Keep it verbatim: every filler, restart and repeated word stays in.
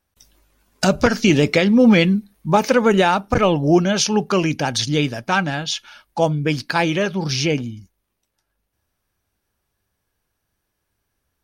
A partir d'aquell moment va treballar per a algunes localitats lleidatanes com Bellcaire d'Urgell.